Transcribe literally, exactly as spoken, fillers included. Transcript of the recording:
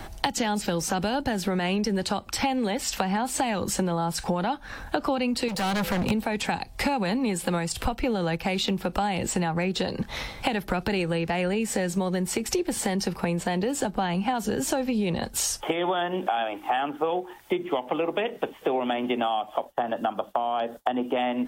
A Townsville suburb has remained in the top ten list for house sales in the last quarter. According to data from InfoTrack, Kerwin is the most popular location for buyers in our region. Head of Property Lee Bailey says more than sixty percent of Queenslanders are buying houses over units. Kerwin uh, in Townsville did drop a little bit, but still remained in our top ten at number five. And again,